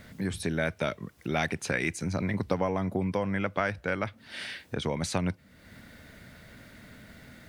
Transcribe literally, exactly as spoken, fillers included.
just silleen, että lääkitsee itsensä niin kuin tavallaan kuntoon niillä päihteillä. Ja Suomessa on nyt